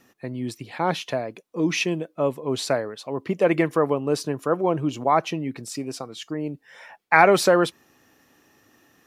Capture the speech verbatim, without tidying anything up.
and use the hashtag Ocean of Osiris. I'll repeat that again for everyone listening. For everyone who's watching, you can see this on the screen. At Osiris